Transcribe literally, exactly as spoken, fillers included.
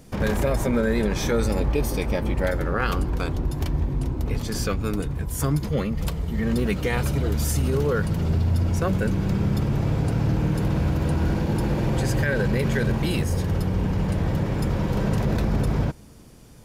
But it's not something that even shows on the dipstick after you drive it around, but it's just something that at some point you're gonna need a gasket or a seal or something. Just kind of the nature of the beast.